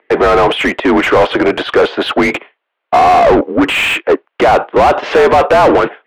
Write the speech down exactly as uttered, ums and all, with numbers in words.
Nightmare on Elm Street two, which we're also going to discuss this week, uh, which, uh, got a lot to say about that one.